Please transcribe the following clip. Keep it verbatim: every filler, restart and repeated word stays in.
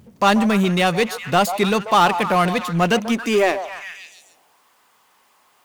ਪੰਜ ਮਹੀਨਿਆਂ ਵਿੱਚ ਦਸ ਕਿਲੋ ਭਾਰ ਘਟਾਉਣ ਵਿੱਚ ਮਦਦ ਕੀਤੀ ਹੈ।